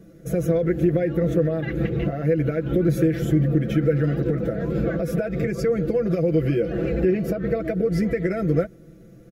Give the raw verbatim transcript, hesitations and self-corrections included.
Essa obra que vai transformar a realidade de todo esse eixo sul de Curitiba da região metropolitana. A cidade cresceu em torno da rodovia e a gente sabe que ela acabou desintegrando, né?